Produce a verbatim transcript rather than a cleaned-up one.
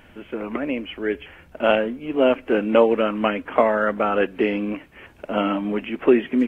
Uh, my name's Rich. Uh, you left a note on my car about a ding. Um, would you please give me